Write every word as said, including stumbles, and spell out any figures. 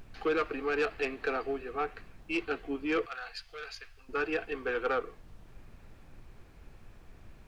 escuela primaria en Kragujevac y acudió a la escuela secundaria en Belgrado.